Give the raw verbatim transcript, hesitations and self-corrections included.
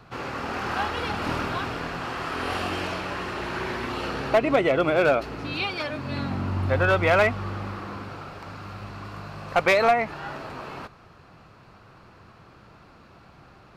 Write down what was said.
Tadi apa jarum ya ada? Iya jarumnya. Ya udah biar lah. H B lah.